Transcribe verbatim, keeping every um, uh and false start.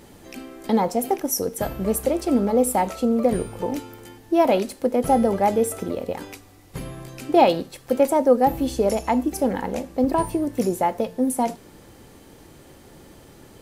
În această căsuță veți trece numele sarcinii de lucru, iar aici puteți adăuga descrierea. De aici puteți adăuga fișiere adiționale pentru a fi utilizate în sarcină.